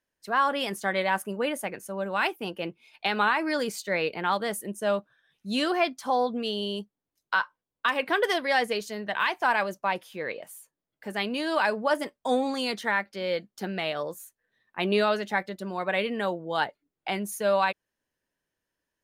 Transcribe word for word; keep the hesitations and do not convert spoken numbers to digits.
spirituality and started asking, wait a second, so what do I think? And am I really straight and all this? And so you had told me, uh, I had come to the realization that I thought I was bi-curious because I knew I wasn't only attracted to males. I knew I was attracted to more, but I didn't know what. And so I